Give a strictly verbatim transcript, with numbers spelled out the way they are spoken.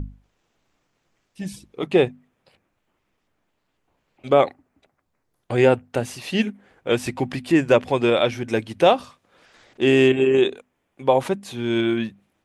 Six. Ok. Bah, regarde, t'as six fils. Euh, c'est compliqué d'apprendre à jouer de la guitare. Et bah en fait, euh,